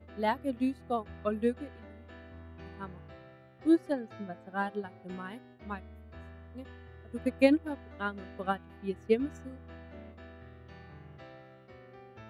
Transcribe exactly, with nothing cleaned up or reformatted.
Lærke Lysgaard og Lykke i Hammer. Udsendelsen var tilrettelagt af mig, Maj Frank, og du kan genhøre programmet på Radio fires hjemmeside